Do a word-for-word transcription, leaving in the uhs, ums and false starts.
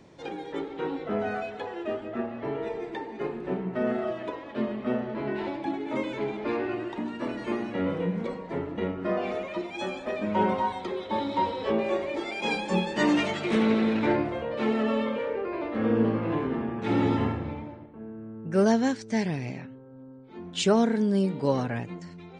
Глава вторая. Черный город.